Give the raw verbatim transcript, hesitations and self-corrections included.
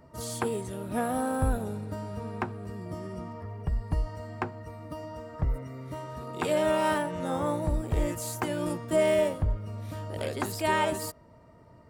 She's around. Yeah, I know it's stupid, but I just gotta